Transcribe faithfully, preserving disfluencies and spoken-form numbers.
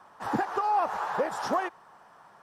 Picked off. It's Trey.